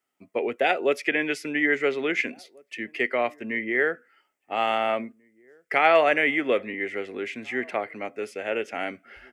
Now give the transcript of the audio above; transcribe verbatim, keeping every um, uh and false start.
but with that, let's get into some New Year's resolutions to kick off the new year. Um, Kyle, I know you love New Year's resolutions. You were talking about this ahead of time.